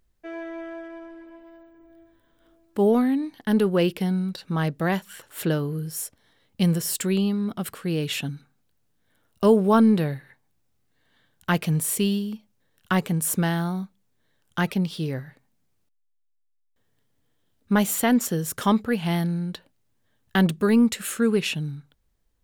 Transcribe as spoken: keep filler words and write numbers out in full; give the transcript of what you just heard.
Born and awakened, my breath flows in the stream of creation. O wonder! I can see, I can smell, I can hear. My senses comprehend and bring to fruition